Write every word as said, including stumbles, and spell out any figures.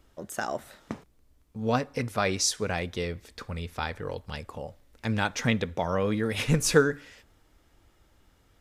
self. What advice would I give twenty-five-year-old Michael? I'm not trying to borrow your answer.